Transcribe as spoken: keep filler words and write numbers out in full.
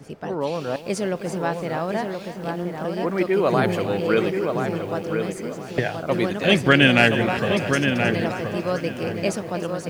We're rolling, right? Eso es lo que se va a hacer ahora. When we do Elijah, we'll really do Elijah. We'll really do Elijah. Yeah. I think Brendan and I are going to. I think Brendan and I are going to.